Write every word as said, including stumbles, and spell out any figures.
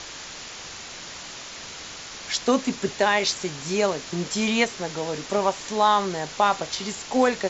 Что ты пытаешься делать? Интересно, говорю, православная, папа, через сколько